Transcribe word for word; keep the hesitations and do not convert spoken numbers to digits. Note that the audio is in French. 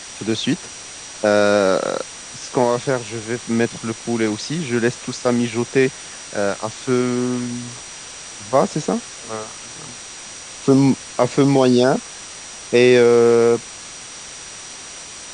de suite. Euh, ce qu'on va faire, je vais mettre le poulet aussi. Je laisse tout ça mijoter euh, à feu bas, c'est ça? Ouais. Feu- à feu moyen. Et euh,